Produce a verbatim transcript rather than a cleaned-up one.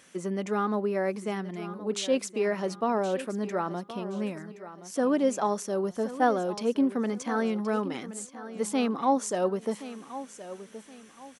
is in the drama we are examining, which Shakespeare has borrowed from the drama King Lear. So it is also with Othello, taken from an Italian romance. The same also with the